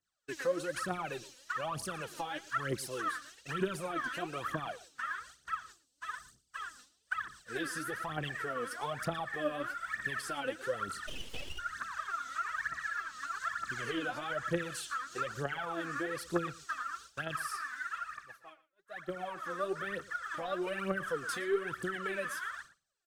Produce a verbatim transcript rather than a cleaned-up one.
The crows are excited, but all of a sudden a fight breaks loose. And who doesn't like to come to a fight? And this is the fighting crows on top of the excited crows. You can hear the higher pitch and the growling, basically. That's the fight. Let that go on for a little bit, probably anywhere from two or three minutes.